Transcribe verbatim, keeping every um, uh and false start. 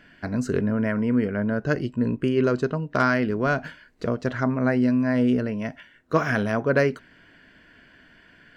อ่านหนังสือแนวแนวนี้มาอยู่แล้วเนอะถ้าอีกหนึ่งปีเราจะต้องตายหรือว่าเราจะทำอะไรยังไงอะไรเงี้ยก็อ่านแล้วก็ได้